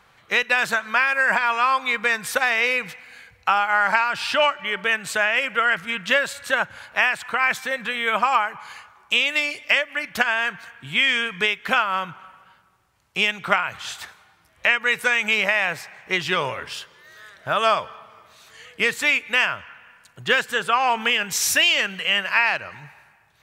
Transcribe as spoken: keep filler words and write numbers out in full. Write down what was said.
It doesn't matter how long you've been saved, uh, or how short you've been saved, or if you just uh, ask Christ into your heart. Any, every time you become in Christ, everything he has is yours. Hello. You see, now, just as all men sinned in Adam,